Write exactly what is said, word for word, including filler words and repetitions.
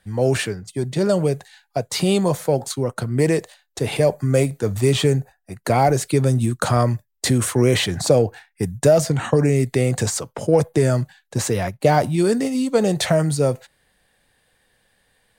emotions. You're dealing with a team of folks who are committed to help make the vision that God has given you come to fruition. So it doesn't hurt anything to support them, to say, I got you. And then even in terms of